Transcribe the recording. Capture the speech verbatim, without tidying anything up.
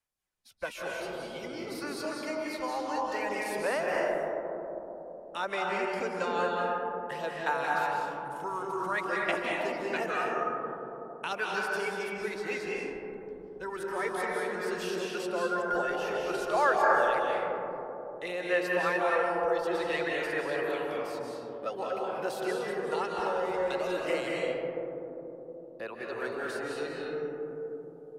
Special teams is looking solid, Danny Smith. I mean, you could not have asked for, frankly, anything better out of this team this preseason. There was gripes and grievances, should the starters play, should the stars play in this final preseason game against the Atlanta Falcons. But look, the Steelers will not play another game. It'll be the regular season